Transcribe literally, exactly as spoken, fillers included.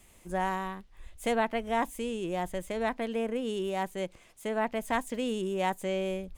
जा से बाटे गाछी आसे से बाटे लेरी आसे से बाटे सासड़ी आसे।